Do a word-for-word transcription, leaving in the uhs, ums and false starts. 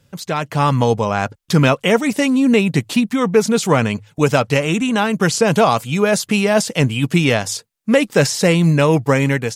Stamps dot com mobile app to mail everything you need to keep your business running with up to eighty-nine percent off U S P S and U P S. Make the same no-brainer decision.